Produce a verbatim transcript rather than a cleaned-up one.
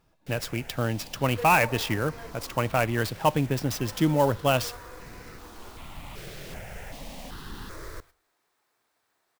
NetSuite turns twenty-five this year. That's twenty-five years of helping businesses do more with less.